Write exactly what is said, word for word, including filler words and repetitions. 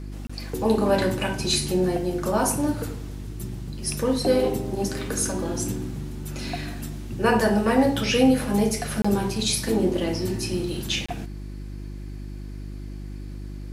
Он говорил практически на одних гласных, используя несколько согласных. На данный момент уже не фонетика-фонематическое недоразвитие речи.